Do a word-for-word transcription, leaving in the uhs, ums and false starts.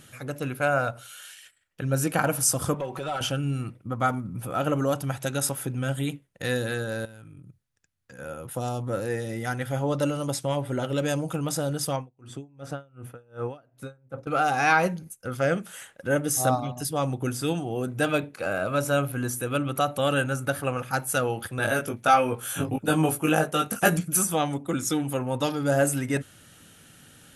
الحاجات اللي فيها المزيكا، عارف، الصاخبة وكده، عشان ببقى في اغلب الوقت محتاج اصفي دماغي. آه، آه، ف يعني فهو ده اللي انا بسمعه في الاغلبيه. ممكن مثلا نسمع ام كلثوم مثلا في وقت انت بتبقى قاعد فاهم، لابس السماعه اه. بتسمع ام كلثوم، وقدامك آه، مثلا في الاستقبال بتاع الطوارئ الناس داخله من حادثه وخناقات وبتاع و- ودم في كل حته، وانت قاعد بتسمع ام كلثوم، فالموضوع بيبقى هزلي جدا.